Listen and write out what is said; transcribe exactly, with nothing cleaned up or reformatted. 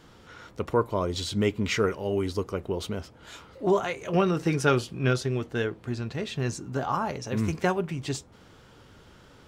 the poor quality, just making sure it always looked like Will Smith. Well, I, one of the things I was noticing with the presentation is the eyes. I mm. think that would be just